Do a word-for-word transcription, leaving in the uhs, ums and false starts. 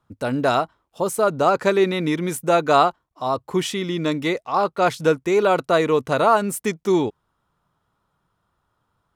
ತಂಡ ಹೊಸ ದಾಖಲೆನೇ ನಿರ್ಮಿಸ್ದಾಗ ಆ ಖುಷಿಲಿ ನಂಗೆ ಆಕಾಶ್ದಲ್ ತೇಲಾಡ್ತಾ ಇರೋ ಥರ ಅನ್ಸ್ತಿತ್ತು.